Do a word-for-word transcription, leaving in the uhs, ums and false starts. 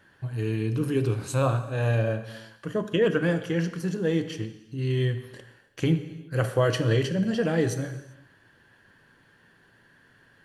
E duvido, sei lá. É, porque o queijo, né? O queijo precisa de leite. E quem era forte em leite era Minas Gerais, né?